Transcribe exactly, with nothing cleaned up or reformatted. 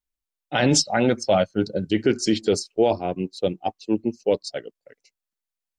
Einst angezweifelt, entwickelt sich das Vorhaben zu einem absoluten Vorzeigeprojekt.